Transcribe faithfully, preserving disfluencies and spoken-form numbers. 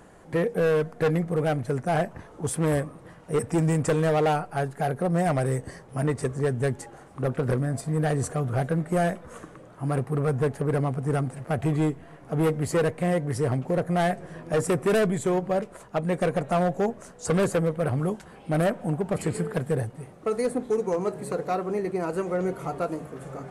Training programme चलता है, उसमें ये तीन दिन चलने वाला आज कार्यक्रम है। हमारे माननीय क्षेत्रीय अध्यक्ष डॉक्टर धर्मेंद्र सिंह जी ने आज इसका उद्घाटन किया है। हमारे पूर्व अध्यक्ष अभी रमापति राम त्रिपाठी जी अभी एक विषय रखे हैं, एक विषय हमको रखना है। ऐसे तेरह विषयों पर अपने कार्यकर्ताओं को समय समय पर हम लोग मैंने उनको प्रशिक्षित करते रहते हैं। प्रदेश में पूर्व बहुमत की सरकार बनी, लेकिन आजमगढ़ में खाता नहीं खुल सका।